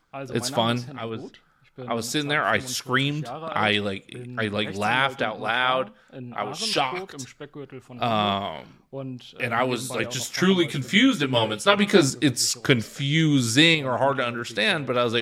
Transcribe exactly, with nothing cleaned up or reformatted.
Also, it's fun. I was I was sitting there. I screamed. I like I like laughed out loud. I was shocked. Um, and I was like just truly confused at moments. Not because it's confusing or hard to understand, but I was like,